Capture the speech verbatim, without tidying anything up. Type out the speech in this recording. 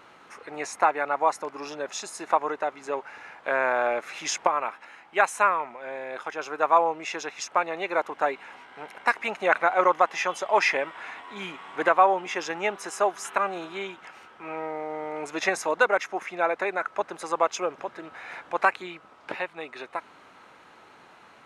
nie stawia na własną drużynę. Wszyscy faworyta widzą w Hiszpanach. Ja sam, chociaż wydawało mi się, że Hiszpania nie gra tutaj tak pięknie jak na Euro dwa tysiące osiem i wydawało mi się, że Niemcy są w stanie jej mm, zwycięstwo odebrać w półfinale, to jednak po tym, co zobaczyłem, po, tym, po takiej pewnej grze, tak